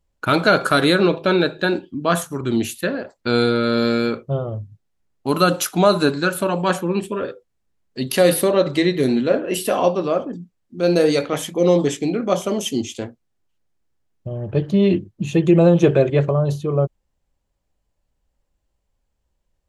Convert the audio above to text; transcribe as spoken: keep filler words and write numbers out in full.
Kanka kariyer nokta netten başvurdum işte. Ee, Ha. Oradan çıkmaz dediler. Sonra başvurdum. Sonra iki ay sonra geri döndüler. İşte aldılar. Ben de yaklaşık on on beş gündür başlamışım işte. Ha. Peki işe girmeden önce belge falan istiyorlar.